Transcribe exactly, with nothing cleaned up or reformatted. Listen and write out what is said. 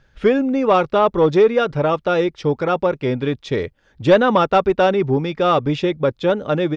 ફિલ્મની વાર્તા પ્રોજેરિયા ધરાવતા એક છોકરા પર કેન્દ્રિત છે, જેના માતાપિતાની ભૂમિકા અભિષેક બચ્ચન અને